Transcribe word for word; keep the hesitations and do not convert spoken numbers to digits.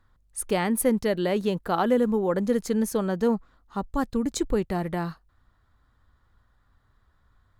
Scan சென்டர்ல என் கால் எலும்பு உடைஞ்சிருச்சுன்னு சொன்னதும் அப்பா துடிச்சு போய்ட்டாருடா.